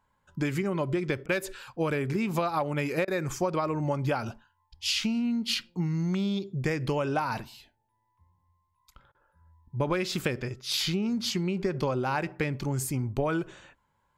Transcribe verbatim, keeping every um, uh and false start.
devine un obiect de preț, o relivă a unei ere în fotbalul mondial. cinci mii de dolari. Bă, băieți și fete, cinci mii de dolari pentru un simbol